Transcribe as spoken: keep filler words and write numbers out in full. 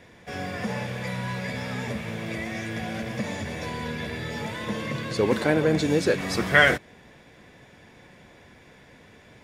So what kind of engine is it? It's apparent.